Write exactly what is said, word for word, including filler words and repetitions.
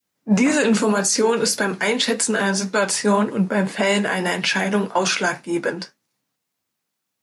Diese Information ist beim Einschätzen einer Situation und beim Fällen einer Entscheidung ausschlaggebend.